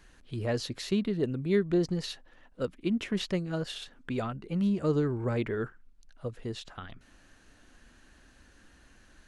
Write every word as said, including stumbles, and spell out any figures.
He has succeeded in the mere business of interesting us beyond any other writer of his time.